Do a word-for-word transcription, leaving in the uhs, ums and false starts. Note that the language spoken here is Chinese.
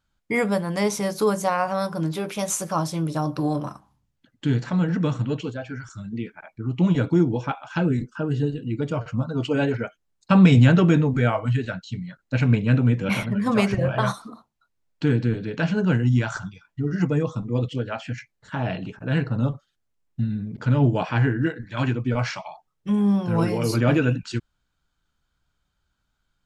日本的那些作家，他们可能就是偏思考性比较多嘛。对他们日本很多作家确实很厉害，比如东野圭吾，还还有一还有一些一个叫什么那个作家，就是他每年都被诺贝尔文学奖提名，但是每年都没得上，那个人他没得到。叫什么来着？对对对，但是那个人也很厉害，就是日本有很多的作家确实太厉害，但是可能嗯，可能我还是认了解的比较少，嗯，但是我也是。我我了解的几